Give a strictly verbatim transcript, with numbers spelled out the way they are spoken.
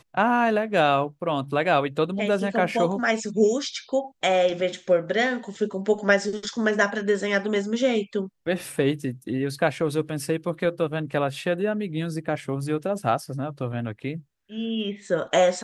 Ah, legal. Pronto, legal. E todo Que mundo aí desenha fica um pouco cachorro. mais rústico, é, em vez de pôr branco, fica um pouco mais rústico, mas dá para desenhar do mesmo jeito. Perfeito. E, e os cachorros eu pensei porque eu tô vendo que ela é cheia de amiguinhos e cachorros de outras raças, né? Eu tô vendo aqui. Isso, é